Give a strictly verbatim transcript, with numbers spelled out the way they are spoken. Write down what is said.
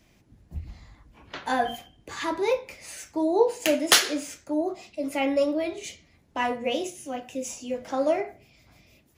of public school. So this is school in sign language by race, like this your color.